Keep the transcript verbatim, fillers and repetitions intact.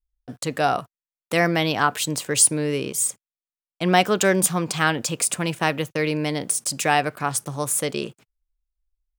to go. There are many options for smoothies. In Michael Jordan's hometown, it takes twenty-five to thirty minutes to drive across the whole city.